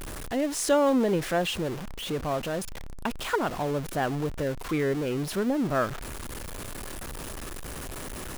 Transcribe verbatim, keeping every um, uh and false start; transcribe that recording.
I have so many freshmen, she apologized. I cannot all of them with their queer names remember.